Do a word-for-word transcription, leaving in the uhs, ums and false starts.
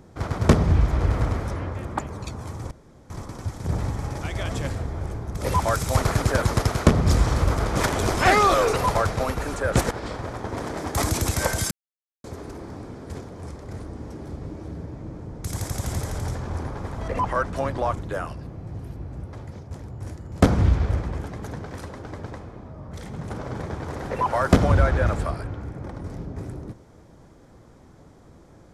I gotcha. Hardpoint contested. Hardpoint contested. Hardpoint locked down. Hardpoint identified.